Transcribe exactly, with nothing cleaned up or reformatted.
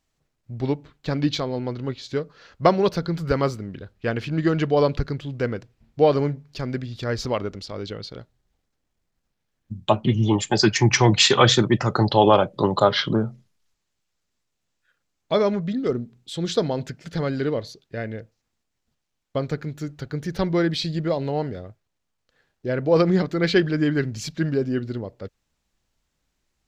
bulup kendi içine anlamlandırmak istiyor. Ben buna takıntı demezdim bile. Yani filmi görünce bu adam takıntılı demedim. Bu adamın kendi bir hikayesi var dedim sadece mesela. Bak ilginç mesela çünkü çoğu kişi aşırı bir takıntı olarak bunu karşılıyor. Abi ama bilmiyorum. Sonuçta mantıklı temelleri var. Yani ben takıntı takıntıyı tam böyle bir şey gibi anlamam ya. Yani bu adamın yaptığına şey bile diyebilirim. Disiplin bile diyebilirim hatta.